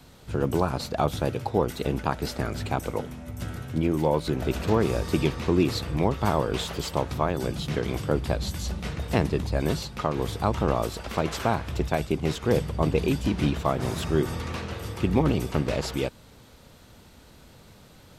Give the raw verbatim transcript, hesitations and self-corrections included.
for a blast outside a court in Pakistan's capital. New laws in Victoria to give police more powers to stop violence during protests. And in tennis, Carlos Alcaraz fights back to tighten his grip on the A T P Finals group. Good morning from the S B S.